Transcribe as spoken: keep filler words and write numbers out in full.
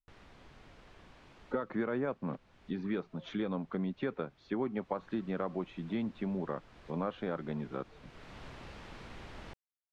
Как вероятно, известно членам комитета, сегодня последний рабочий день Тимура в нашей организации.